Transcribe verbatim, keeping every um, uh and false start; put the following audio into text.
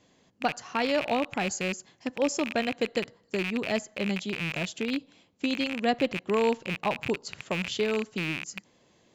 But higher oil prices have also benefited the U S energy industry, feeding rapid growth in output from shale fields.